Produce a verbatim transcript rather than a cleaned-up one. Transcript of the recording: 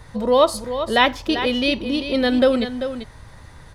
brosse laaci ki e leeɓi ɗi ina dawni